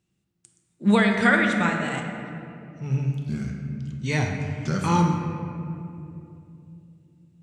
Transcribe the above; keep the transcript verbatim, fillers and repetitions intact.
were encouraged by that. Mm-hmm. Yeah. Yeah. Definitely. Um,